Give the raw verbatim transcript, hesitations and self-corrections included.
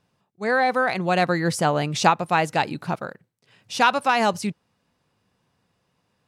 Wherever and whatever you're selling, Shopify's got you covered. Shopify helps you